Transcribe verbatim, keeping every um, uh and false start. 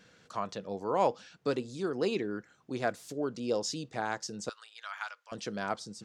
content overall. But a year later, we had four D L C packs, and suddenly, you know, I had a bunch of maps and some